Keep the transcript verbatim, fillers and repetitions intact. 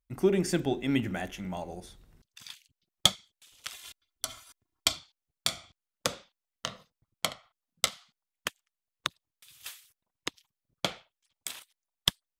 including simple image matching models.